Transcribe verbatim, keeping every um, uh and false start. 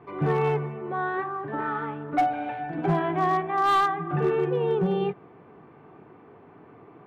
Christmas light, da da da,